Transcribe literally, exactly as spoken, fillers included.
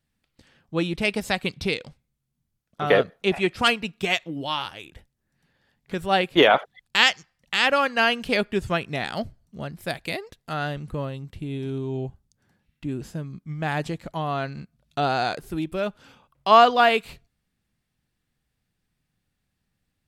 Well, you take a second too. Okay. Um, if you're trying to get wide. Because, like, yeah. add, add on nine characters right now. One second. I'm going to do some magic on uh, Cerebro. Or, like,